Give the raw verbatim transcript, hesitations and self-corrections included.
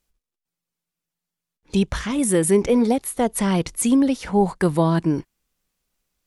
Die Preise sind in letzter Zeit ziemlich hoch geworden.